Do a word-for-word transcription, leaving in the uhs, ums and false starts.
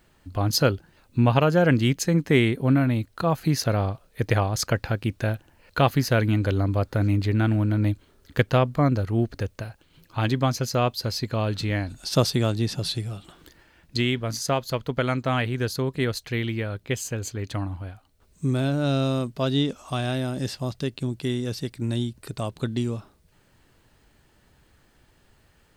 ਬਾਂਸਲ ਮਹਾਰਾਜਾ ਰਣਜੀਤ ਸਿੰਘ ਅਤੇ ਉਹਨਾਂ ਨੇ ਕਾਫੀ ਸਾਰਾ ਇਤਿਹਾਸ ਇਕੱਠਾ ਕੀਤਾ, ਕਾਫੀ ਸਾਰੀਆਂ ਗੱਲਾਂ ਬਾਤਾਂ ਨੇ ਜਿਨ੍ਹਾਂ ਨੂੰ ਉਹਨਾਂ ਨੇ ਕਿਤਾਬਾਂ ਦਾ ਰੂਪ ਦਿੱਤਾ। ਹਾਂਜੀ ਬਾਂਸਲ ਸਾਹਿਬ, ਸਤਿ ਸ਼੍ਰੀ ਅਕਾਲ ਜੀ। ਐਨ ਸਤਿ ਸ਼੍ਰੀ ਅਕਾਲ ਜੀ। ਸਤਿ ਸ਼੍ਰੀ ਅਕਾਲ ਜੀ। ਬਾਂਸਲ ਸਾਹਿਬ, ਸਭ ਤੋਂ ਪਹਿਲਾਂ ਤਾਂ ਇਹੀ ਦੱਸੋ ਕਿ ਆਸਟ੍ਰੇਲੀਆ ਕਿਸ ਸਿਲਸਿਲੇ 'ਚ ਆਉਣਾ ਹੋਇਆ? ਮੈਂ ਭਾਅ ਜੀ ਆਇਆ ਹਾਂ ਇਸ ਵਾਸਤੇ ਕਿਉਂਕਿ ਅਸੀਂ ਇੱਕ ਨਈ ਕਿਤਾਬ ਕੱਢੀ ਵਾ।